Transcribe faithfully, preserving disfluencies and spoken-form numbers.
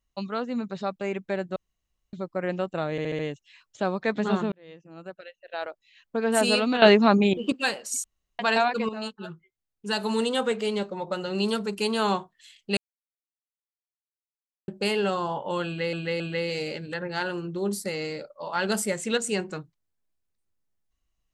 hombros y me empezó a pedir perdón y fue corriendo otra vez. O sea, ¿vos qué pensás No, sobre eso? ¿No te parece raro? Porque, o sea, solo sí, me lo pero dijo a mí. es que pues, parece Pensaba que como un estaba niño. O sea, como un niño pequeño, como cuando un niño pequeño le da el pelo o le, le, le, le regala un dulce o algo así, así lo siento.